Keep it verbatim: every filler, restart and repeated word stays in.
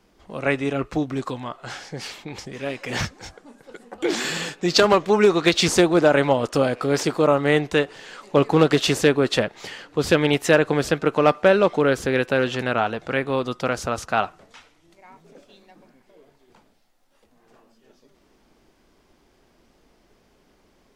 vorrei dire al pubblico, ma direi che diciamo al pubblico che ci segue da remoto, ecco, che sicuramente qualcuno che ci segue c'è. Possiamo iniziare come sempre con l'appello a cura del segretario generale. Prego, dottoressa La Scala. Grazie, Sindaco.